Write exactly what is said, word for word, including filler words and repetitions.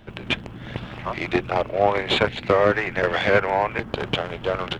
He did not want any sex authority. He never had wanted it. The Attorney General